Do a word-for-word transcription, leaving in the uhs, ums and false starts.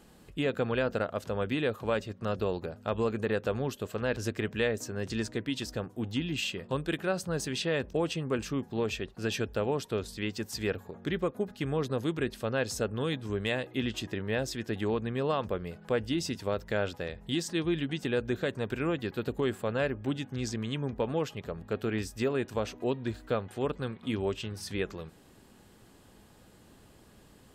И аккумулятора автомобиля хватит надолго. А благодаря тому, что фонарь закрепляется на телескопическом удилище, он прекрасно освещает очень большую площадь за счет того, что светит сверху. При покупке можно выбрать фонарь с одной, двумя или четырьмя светодиодными лампами, по десять ватт каждая. Если вы любитель отдыхать на природе, то такой фонарь будет незаменимым помощником, который сделает ваш отдых комфортным и очень светлым.